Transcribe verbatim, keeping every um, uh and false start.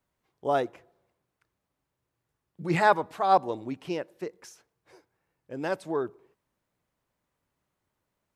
Like, we have a problem we can't fix. And that's where